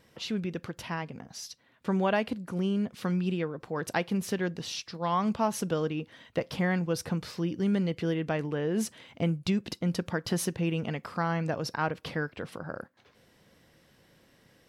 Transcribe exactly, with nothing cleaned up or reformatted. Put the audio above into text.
she would be the protagonist. From what I could glean from media reports, I considered the strong possibility that Karen was completely manipulated by Liz and duped into participating in a crime that was out of character for her.